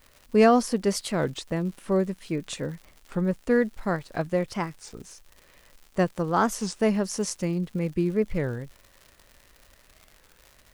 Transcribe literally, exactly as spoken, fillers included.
We also discharge them for the future from a third part of their taxes, that the losses they have sustained may be repaired.